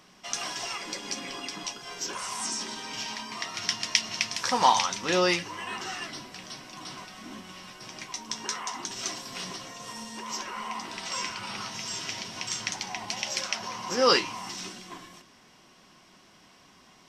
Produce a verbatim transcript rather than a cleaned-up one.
Come on, really? Really?